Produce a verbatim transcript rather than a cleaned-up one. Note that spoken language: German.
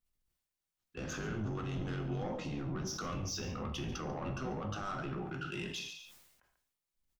Der Film wurde in Milwaukee, Wisconsin und in Toronto, Ontario gedreht.